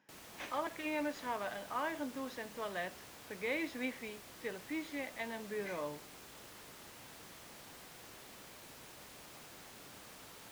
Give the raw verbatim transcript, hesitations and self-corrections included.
Alle keamers hawwe in eigen dûs en toilet, fergees wifi, telefyzje en in buro.